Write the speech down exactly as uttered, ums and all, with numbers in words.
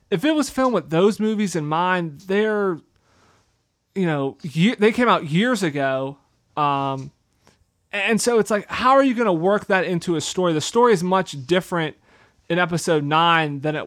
if it was filmed with those movies in mind, they're, you know, ye- they came out years ago. Um, and so it's like, how are you going to work that into a story? The story is much different in episode nine than it